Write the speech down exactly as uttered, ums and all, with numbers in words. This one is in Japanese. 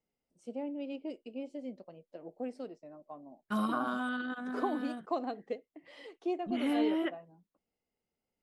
知り合いのイギリス人とかに行ったら怒りそうですね。なんかあの、あスコーンいっこなんて聞いたことないよみたいな。